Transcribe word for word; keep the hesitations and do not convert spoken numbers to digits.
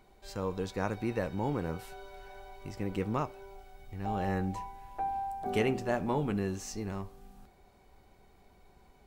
So there's got to be that moment of he's going to give him up, you know, and getting to that moment is, you know,